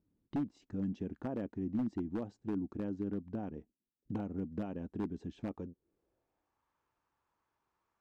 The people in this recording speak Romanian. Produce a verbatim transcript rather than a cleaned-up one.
Știți că încercarea credinței voastre lucrează răbdare, dar răbdarea trebuie să-și facă